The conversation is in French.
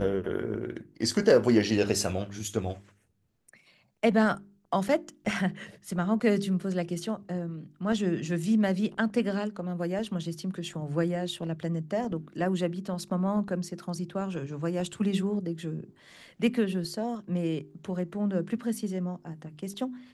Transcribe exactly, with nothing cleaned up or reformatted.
Euh, est-ce que tu as voyagé récemment, justement? Eh ben, en fait, c'est marrant que tu me poses la question. Euh, moi, je, je vis ma vie intégrale comme un voyage. Moi, j'estime que je suis en voyage sur la planète Terre. Donc là où j'habite en ce moment, comme c'est transitoire, je, je voyage tous les jours dès que je, dès que je sors. Mais pour répondre plus précisément à ta question,